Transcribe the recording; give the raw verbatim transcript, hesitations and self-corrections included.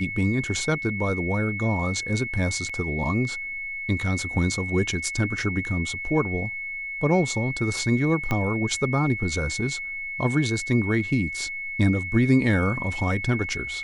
heat being intercepted by the wire gauze as it passes to the lungs, in consequence of which its temperature becomes supportable, but also to the singular power which the body possesses of resisting great heats and of breathing air of high temperatures.